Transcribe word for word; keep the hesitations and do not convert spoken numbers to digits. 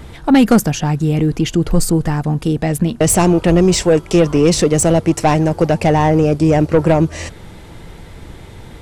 amely gazdasági erőt is tud hosszú távon képezni. Számunkra nem is volt kérdés, hogy az alapítványnak oda kell állni egy ilyen program